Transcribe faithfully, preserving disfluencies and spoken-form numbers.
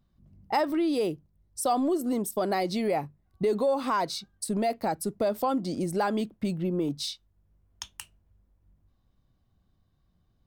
Every year, some Muslims for Nigeria dey go Hajj to Mecca to perform the Islamic pilgrimage.